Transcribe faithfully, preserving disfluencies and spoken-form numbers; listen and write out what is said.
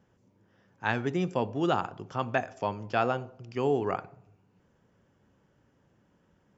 I am waiting for Bula to come back from Jalan Joran